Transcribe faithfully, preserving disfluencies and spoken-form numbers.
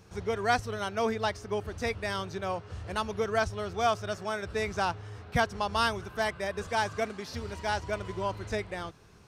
He's a good wrestler, and I know he likes to go for takedowns, you know, and I'm a good wrestler as well, so that's one of the things I kept in my mind was the fact that this guy's going to be shooting, this guy's going to be going for takedowns.